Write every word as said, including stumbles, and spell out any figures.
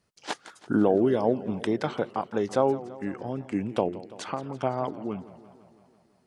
老友唔記得去鴨脷洲漁安苑道參加換